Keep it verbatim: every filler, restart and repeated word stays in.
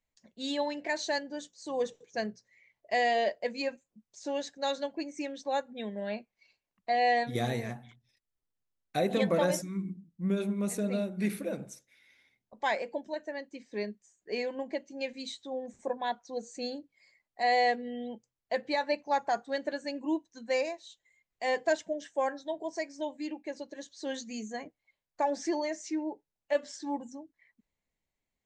e iam encaixando as pessoas, portanto, uh, havia pessoas que nós não conhecíamos de lado nenhum, não é? Yeah, Um, yeah. Ah, e então então, parece-me mesmo uma cena assim, diferente. opá, é completamente diferente. Eu nunca tinha visto um formato assim. Um, a piada é que lá está, tu entras em grupo de dez, uh, estás com os fones, não consegues ouvir o que as outras pessoas dizem, está um silêncio absurdo.